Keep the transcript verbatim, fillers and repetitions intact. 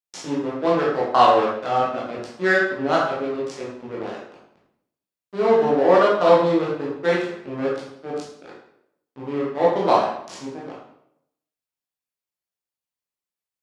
is the wonderful power of God, that my spirit is not utterly sink to the land. Still, the Lord upheld me with his gracious and merciful spirit, and we are both alive, even now.